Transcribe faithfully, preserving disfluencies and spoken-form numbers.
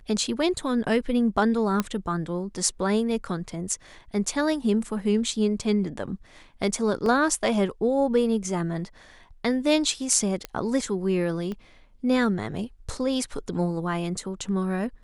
And she went on opening bundle after bundle, displaying their contents, and telling him for whom she intended them, until at last they had all been examined, and then she said, a little wearily, "Now, Mammy, please put them all away until tomorrow.